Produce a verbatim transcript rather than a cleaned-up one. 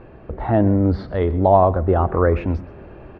appends a log of the operations